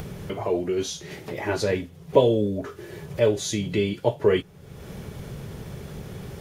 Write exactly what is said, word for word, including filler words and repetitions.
holders. It has a bold L C D operating